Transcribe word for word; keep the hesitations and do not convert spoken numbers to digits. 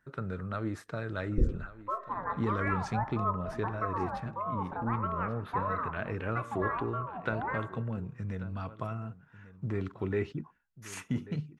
tener una vista de la isla. Y el avión se inclinó hacia la derecha y, uy, no, o sea, era, era la foto tal cual como en, en el mapa del colegio. Sí,